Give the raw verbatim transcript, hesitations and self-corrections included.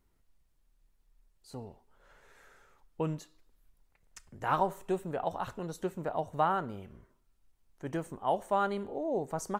So. Und darauf dürfen wir auch achten und das dürfen wir auch wahrnehmen. Wir dürfen auch wahrnehmen, oh, was macht